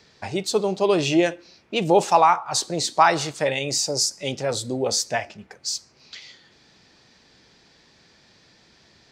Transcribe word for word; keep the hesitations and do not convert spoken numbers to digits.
a ritzodontologia e vou falar as principais diferenças entre as duas técnicas.